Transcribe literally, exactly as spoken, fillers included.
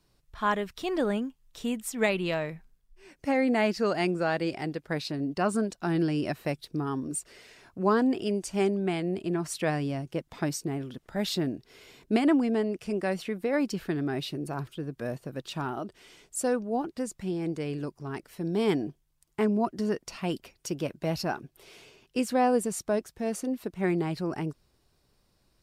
Part of Kindling Kids Radio. Perinatal anxiety and depression doesn't only affect mums. One in ten men in Australia get postnatal depression. Men and women can go through very different emotions after the birth of a child. So what does P N D look like for men? And what does it take to get better? Israel is a spokesperson for perinatal anxiety.